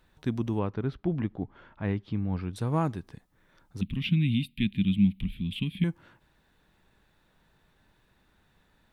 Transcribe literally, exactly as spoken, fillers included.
будувати республіку, а які можуть завадити. Запрошений гість п'яти розмов про філософію